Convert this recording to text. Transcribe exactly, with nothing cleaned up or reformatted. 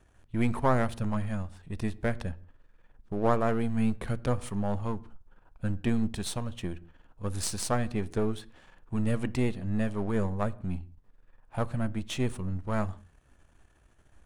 You inquire after my health. It is better, but while I remain cut off from all hope, and doomed to solitude, or the society of those who never did and never will like me, how can I be cheerful and well?